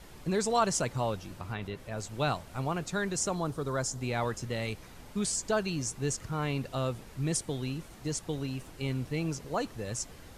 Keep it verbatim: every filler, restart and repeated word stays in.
And there's a lot of psychology behind it as well. I want to turn to someone for the rest of the hour today who studies this kind of misbelief, disbelief in things like this,